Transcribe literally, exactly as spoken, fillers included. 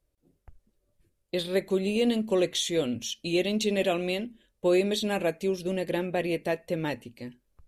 Es recollien en col·leccions i eren generalment poemes narratius d'una gran varietat temàtica.